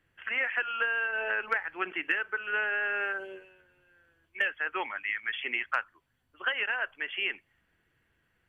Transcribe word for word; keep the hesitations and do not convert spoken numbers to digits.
تصليح الواحد وانتداب الناس هذوما اللي ماشيين يقاتلوا صغيرات ماشيين